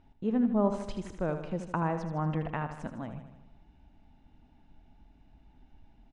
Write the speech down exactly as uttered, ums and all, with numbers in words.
Even whilst he spoke, his eyes wandered absently.